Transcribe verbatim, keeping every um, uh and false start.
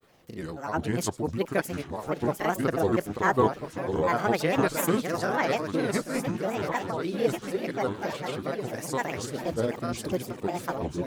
A audiência pública foi composta pelo deputado Rogério Santos Zoraeco, que vai conversar com o